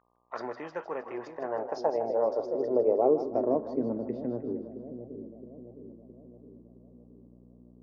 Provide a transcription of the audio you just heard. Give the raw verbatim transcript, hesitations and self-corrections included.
Els motius decoratius tenen antecedents en els estils medievals, barrocs i en la mateixa natura.